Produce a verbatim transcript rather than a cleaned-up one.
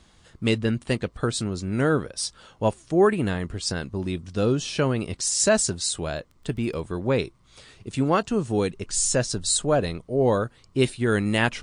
made them think a person was nervous, while forty-nine percent believed those showing excessive sweat to be overweight. If you want to avoid excessive sweating, or if you're a natu-